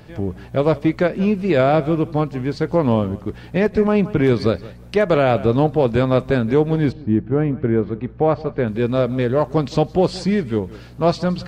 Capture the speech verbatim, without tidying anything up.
ela fica inviável do ponto de vista econômico. Entre uma empresa quebrada, não podendo atender o município, uma empresa que possa atender na melhor condição possível, nós temos que